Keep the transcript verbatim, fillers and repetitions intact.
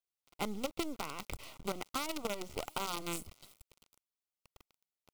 And looking back, when I was um,